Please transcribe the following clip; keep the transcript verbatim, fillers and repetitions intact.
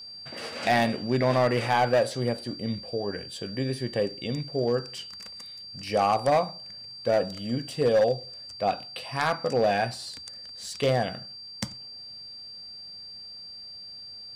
and we don't already have that, so we have to import it. So to do this, we type import java.util.capital S scanner.